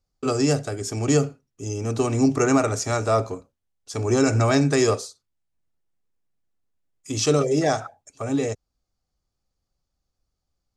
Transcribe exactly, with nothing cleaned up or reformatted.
los días hasta que se murió y no tuvo ningún problema relacionado al tabaco. Se murió a los noventa y dos. Y dos. Y yo lo veía, ponerle,